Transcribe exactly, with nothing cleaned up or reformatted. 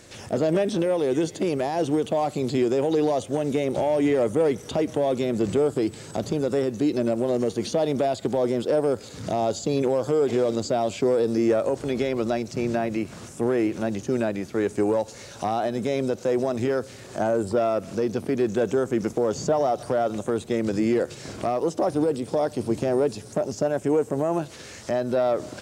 As I mentioned earlier, this team, as we're talking to you, they've only lost one game all year, a very tight ball game to Durfee, a team that they had beaten in one of the most exciting basketball games ever uh, seen or heard here on the South Shore in the uh, opening game of nineteen ninety-three, ninety-two ninety-three, if you will, uh, and a game that they won here as uh, they defeated uh, Durfee before a sellout crowd in the first game of the year. Uh, let's talk to Reggie Clark if we can. Reggie, front and center, if you would, for a moment. And uh,